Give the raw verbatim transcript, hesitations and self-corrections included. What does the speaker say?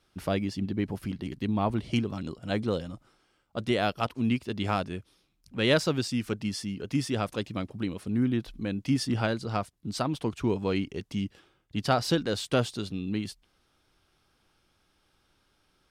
Feiges I M D B-profil. Det er Marvel hele vejen ned. Han har ikke lavet andet. Og det er ret unikt, at de har det. Hvad jeg så vil sige for D C, og D C har haft rigtig mange problemer for nyligt, men D C har altid haft den samme struktur, hvor I, at de, de tager selv deres største, sådan mest